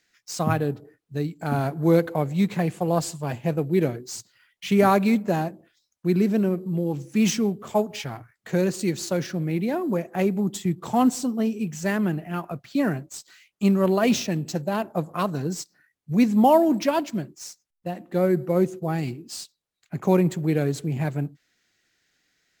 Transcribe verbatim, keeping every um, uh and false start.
cited the uh, work of U K philosopher Heather Widdows. She argued that we live in a more visual culture, courtesy of social media. We're able to constantly examine our appearance in relation to that of others with moral judgments that go both ways. According to Widdows, we have an